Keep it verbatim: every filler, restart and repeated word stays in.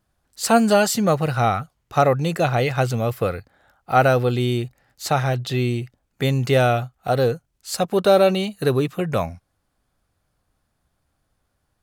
सानजा सीमाफोरहा भारतनि गाहाय हाजोमाफोर आरावली, सह्याद्री, विंध्य आरो सापुतारानि रोबैफोर दं।